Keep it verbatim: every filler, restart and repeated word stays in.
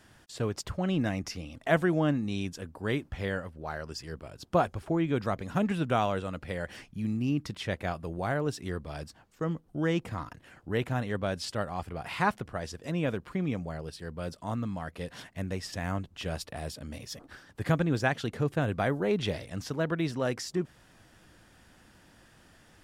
So it's twenty nineteen. Everyone needs a great pair of wireless earbuds. But before you go dropping hundreds of dollars on a pair, you need to check out the wireless earbuds from Raycon. Raycon earbuds start off at about half the price of any other premium wireless earbuds on the market, and they sound just as amazing. The company was actually co-founded by Ray J and celebrities like Snoop